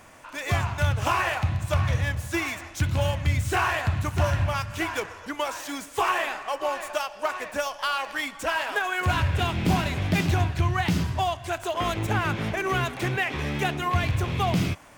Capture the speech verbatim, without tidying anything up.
There is none higher. Sucker M Cs should call me sire. To run my kingdom, you must choose fire. I won't stop rocking till I retire. Now we rock dark parties and come correct. All cuts are on time and rhymes connect. Got the right to vote.